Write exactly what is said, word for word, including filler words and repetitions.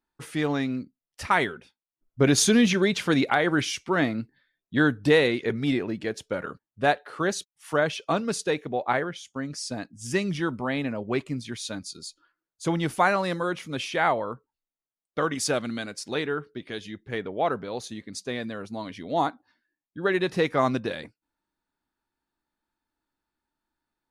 feeling tired. But as soon as you reach for the Irish Spring, your day immediately gets better. That crisp, fresh, unmistakable Irish Spring scent zings your brain and awakens your senses. So when you finally emerge from the shower thirty-seven minutes later, because you pay the water bill so you can stay in there as long as you want, you're ready to take on the day.